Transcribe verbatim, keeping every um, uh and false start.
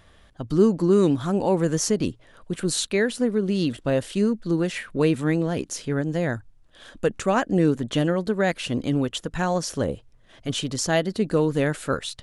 A blue gloom hung over the city, which was scarcely relieved by a few bluish, wavering lights here and there. But Trot knew the general direction in which the palace lay, and she decided to go there first.